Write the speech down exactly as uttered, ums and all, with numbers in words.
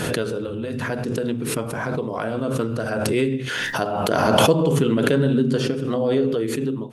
كذا. لو لقيت حد تاني بيفهم في حاجة معينة فانت هت ايه هت... هتحطه في المكان اللي انت شايف ان هو يقدر يفيد المجتمع.